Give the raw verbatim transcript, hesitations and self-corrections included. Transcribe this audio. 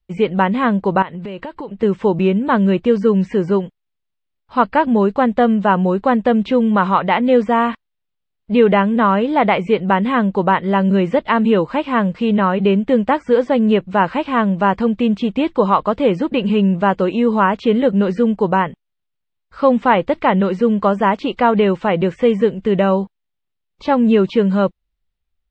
diện bán hàng của bạn về các cụm từ phổ biến mà người tiêu dùng sử dụng, hoặc các mối quan tâm và mối quan tâm chung mà họ đã nêu ra. Điều đáng nói là đại diện bán hàng của bạn là người rất am hiểu khách hàng khi nói đến tương tác giữa doanh nghiệp và khách hàng, và thông tin chi tiết của họ có thể giúp định hình và tối ưu hóa chiến lược nội dung của bạn. Không phải tất cả nội dung có giá trị cao đều phải được xây dựng từ đầu. Trong nhiều trường hợp,